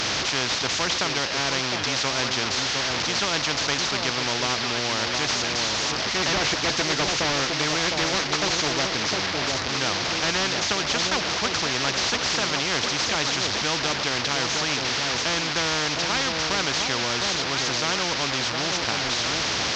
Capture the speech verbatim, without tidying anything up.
which is the first time they're adding diesel engines. Diesel engines basically give them a lot more distance. They actually get them to go far. They, they weren't coastal weapons. No. And then, so just how quickly, in like six, seven years, these guys just build up their entire fleet. And their entire premise here was, was design on these wolf packs.